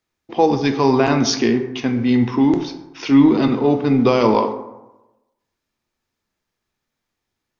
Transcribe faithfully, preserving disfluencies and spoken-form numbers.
political landscape can be improved through an open dialogue.